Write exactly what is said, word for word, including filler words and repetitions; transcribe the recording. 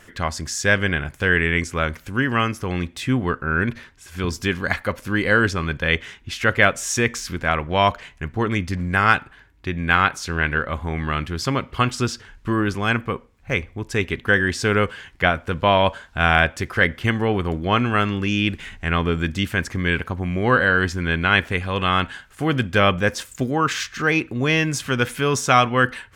tossing seven and a third innings, allowing three runs, though only two were earned. The Phils did rack up three errors on the day. He struck out six without a walk, and importantly, did not did not surrender a home run to a somewhat punchless Brewers lineup, but hey, we'll take it. Gregory Soto got the ball uh, to Craig Kimbrell with a one-run lead, and although the defense committed a couple more errors in the ninth, they held on for the dub. That's four straight wins for the Phils. Solid work